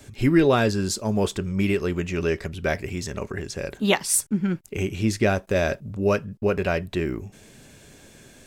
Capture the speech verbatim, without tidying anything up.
He realizes almost immediately when Julia comes back that he's in over his head. Yes. Mm-hmm. He, he's got that, what, what did I do?